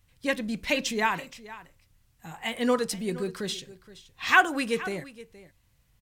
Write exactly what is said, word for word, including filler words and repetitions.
You have to be patriotic uh, in order to be a good Christian. How do we get there?